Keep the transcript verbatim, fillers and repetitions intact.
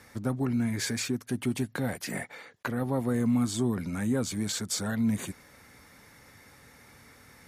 Сердобольная соседка тетя Катя, кровавая мозоль на язве социальных